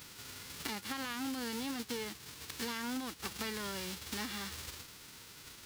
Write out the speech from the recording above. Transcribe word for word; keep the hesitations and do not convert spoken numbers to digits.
แต่ถ้าล้างมือนี่มันจะล้างหมดออกไปเลยนะคะ